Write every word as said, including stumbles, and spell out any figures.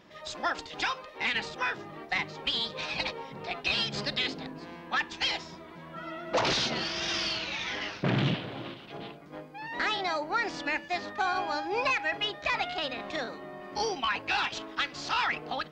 Smurfs to jump, and a Smurf, that's me, to gauge the distance. Watch this. I know one Smurf this phone will never be dedicated to. Oh, my gosh. I'm sorry, Poet.